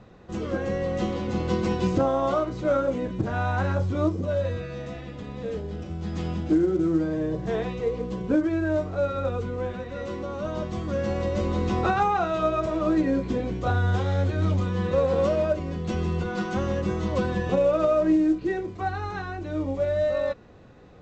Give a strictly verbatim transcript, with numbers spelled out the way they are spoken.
Songs from your past will play through the rain, the rhythm of the rain, of the rain. Oh, you can find a way. Oh, you can find a way. Oh, you can find a way.